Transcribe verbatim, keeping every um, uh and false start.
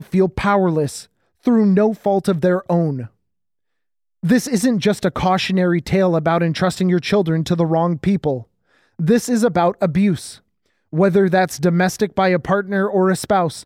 feel powerless through no fault of their own. This isn't just a cautionary tale about entrusting your children to the wrong people. This is about abuse. Whether that's domestic by a partner or a spouse,